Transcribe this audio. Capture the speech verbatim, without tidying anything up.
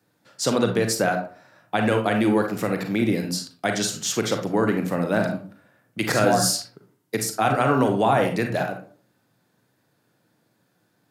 Some of the bits that I know I knew worked in front of comedians, I just switched up the wording in front of them because Smart. it's I don't, I don't know why I did that.